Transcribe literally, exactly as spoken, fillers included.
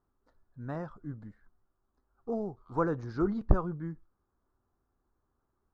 Mère Ubu. Oh ! voilà du joli, père Ubu !